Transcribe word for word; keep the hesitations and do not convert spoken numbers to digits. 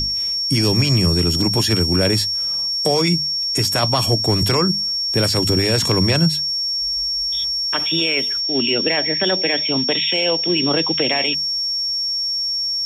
y dominio de los grupos irregulares hoy está bajo control de las autoridades colombianas? Así es, Julio. Gracias a la operación Perseo pudimos recuperar el